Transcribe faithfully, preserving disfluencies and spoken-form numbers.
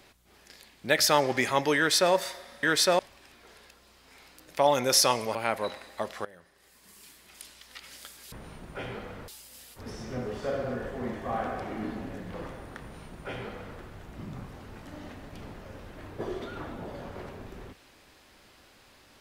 Next song will be Humble Yourself. Yourself. Following this song, we'll have our, our prayer. This is number seven forty-five.